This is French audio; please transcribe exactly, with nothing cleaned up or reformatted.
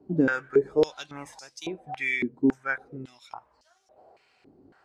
Le bureau administratif du gouvernorat.